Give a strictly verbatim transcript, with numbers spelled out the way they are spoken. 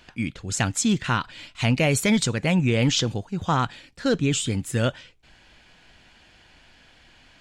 与图像记忆卡，涵盖三十九个单元生活绘画，特别选择